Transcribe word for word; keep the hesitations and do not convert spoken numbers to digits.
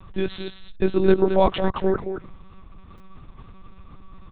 This is a LibriVox record.